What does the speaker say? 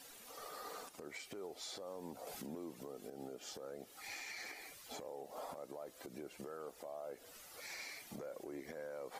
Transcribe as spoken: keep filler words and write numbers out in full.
there's still some movement in this thing. So I'd like to just verify that we have